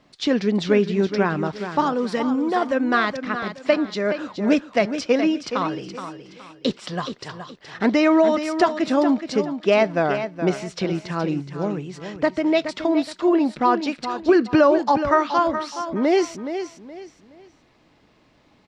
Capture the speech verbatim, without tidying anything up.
Children's radio drama follows another madcap adventure with the Tilly Tollies. It's lockdown, and they are all stuck at home together. Missus Tilly Tolly worries that the next homeschooling project will blow up her house. Miss